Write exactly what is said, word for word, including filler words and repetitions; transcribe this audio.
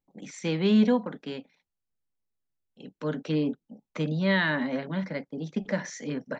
severo porque, eh, porque tenía algunas características eh,